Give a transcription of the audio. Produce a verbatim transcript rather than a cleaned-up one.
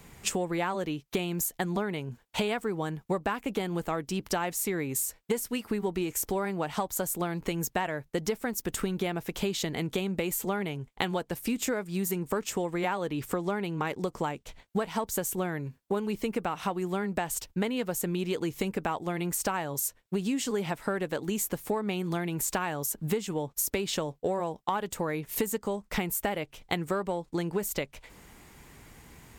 virtual reality, games, and learning. Hey everyone, we're back again with our deep dive series. This week we will be exploring what helps us learn things better, the difference between gamification and game-based learning, and what the future of using virtual reality for learning might look like. What helps us learn? When we think about how we learn best, many of us immediately think about learning styles. We usually have heard of at least the four main learning styles: visual, spatial, oral, auditory, physical, kinesthetic, and verbal, linguistic.